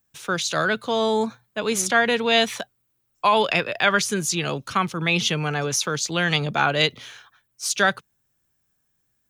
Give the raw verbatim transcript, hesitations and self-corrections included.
first article that we mm-hmm. started with, all ever since, you know, confirmation when I was first learning about it, struck